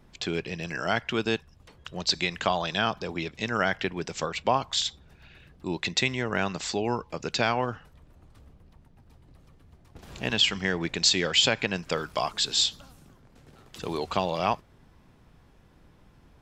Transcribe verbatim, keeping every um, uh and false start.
to it and interact with it. Once again, calling out that we have interacted with the first box. We will continue around the floor of the tower. And as from here, we can see our second and third boxes. So we will call it out.